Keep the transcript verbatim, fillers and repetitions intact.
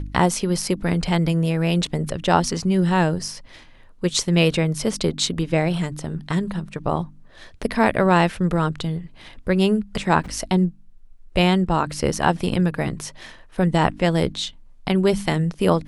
as he was superintending the arrangements of Joss's new house, which the Major insisted should be very handsome and comfortable. The cart arrived from Brompton, bringing the trucks and bandboxes of the immigrants from that village, and with them the old